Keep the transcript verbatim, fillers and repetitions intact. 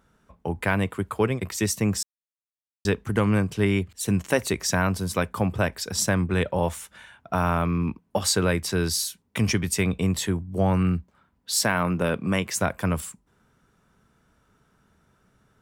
organic recording, existing? Is it predominantly synthetic sounds? It's like complex assembly of um, oscillators contributing into one sound that makes that kind of